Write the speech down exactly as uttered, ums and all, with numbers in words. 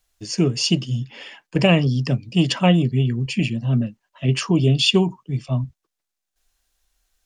色戏敌，不但以等地差异为由拒绝他们，还出言羞辱对方。